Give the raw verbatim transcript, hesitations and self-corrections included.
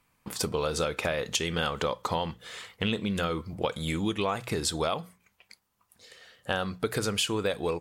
comfortable as okay at gmail dot com, and let me know what you would like as well, um, because I'm sure that will